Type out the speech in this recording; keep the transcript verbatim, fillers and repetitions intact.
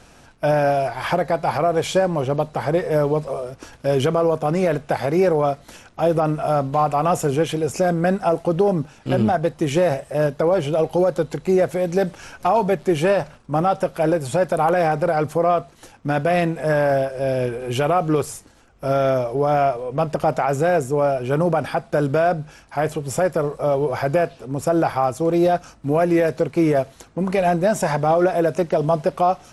حركة أحرار الشام وجبهة جبهة الوطنية للتحرير وأيضا بعض عناصر جيش الإسلام من القدوم إما باتجاه تواجد القوات التركية في إدلب أو باتجاه مناطق التي تسيطر عليها درع الفرات ما بين جرابلس ومنطقة عزاز وجنوبا حتى الباب، حيث تسيطر وحدات مسلحة سورية موالية تركيا. ممكن أن ينسحب هؤلاء إلى تلك المنطقة